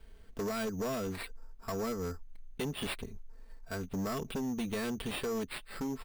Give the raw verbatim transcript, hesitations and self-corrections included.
The ride was, however, interesting, as the mountain began to show its true